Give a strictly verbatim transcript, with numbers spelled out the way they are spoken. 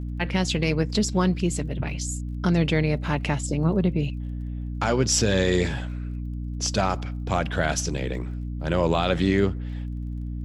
podcast today with just one piece of advice on their journey of podcasting, what would it be? I would say stop podcrastinating. I know a lot of you